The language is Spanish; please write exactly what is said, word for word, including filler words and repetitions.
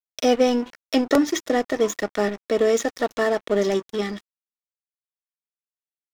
Eden entonces trata de escapar, pero es atrapada por el haitiano.